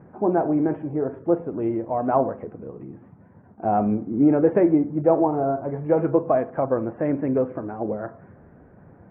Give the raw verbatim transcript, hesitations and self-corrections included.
One that we mentioned here explicitly are malware capabilities. Um, you know, they say you, you don't want to, I guess, judge a book by its cover, and the same thing goes for malware.